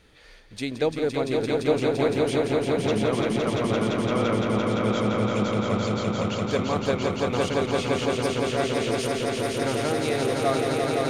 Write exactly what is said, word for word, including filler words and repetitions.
Dzień dobry, panie redaktorze. Tematem naszego